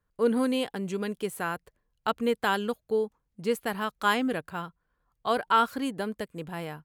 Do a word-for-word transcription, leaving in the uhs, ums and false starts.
انہوں نے انجمن کے ساتھ اپنے تعلق کو جس طرح قائم رکھا اور آخری دم تک نبھایا ۔